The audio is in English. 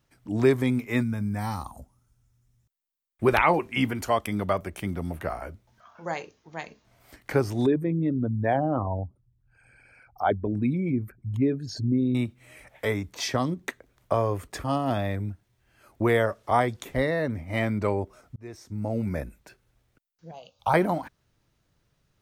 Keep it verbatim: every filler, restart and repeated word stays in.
living in the now, without even talking about the kingdom of God. Right, right. Because living in the now, I believe, gives me a chunk of time where I can handle this moment. Right. I don't